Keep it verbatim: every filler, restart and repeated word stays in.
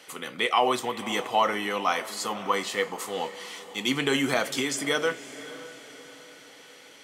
for them. They always want to be a part of your life, some way, shape, or form. And even though you have kids together,